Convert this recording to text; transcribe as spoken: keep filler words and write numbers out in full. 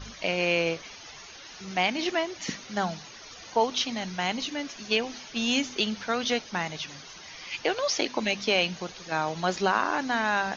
é, Management, não, Coaching and Management, e eu fiz em Project Management. Eu não sei como é que é em Portugal, mas lá na,